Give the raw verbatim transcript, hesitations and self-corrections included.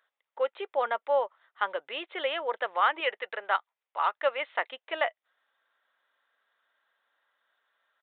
கொச்சி போனப்போ அங்க பீச்சிலேயே ஒருத்த வாந்தி எடுத்துட்டு இருந்தான். பார்க்கவே சகிக்கல.